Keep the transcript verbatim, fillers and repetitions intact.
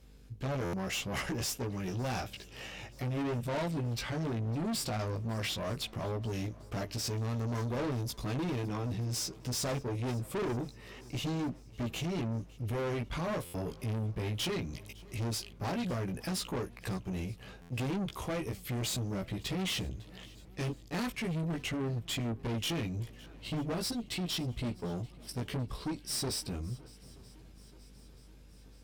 better martial artist than when he left. And he evolved an entirely new style of martial arts, probably practicing on the Mongolians plenty and on his disciple Yin Fu. He became very powerful in Beijing. His bodyguard and escort company gained quite a fearsome reputation. And after he returned to Beijing, he wasn't teaching people the complete system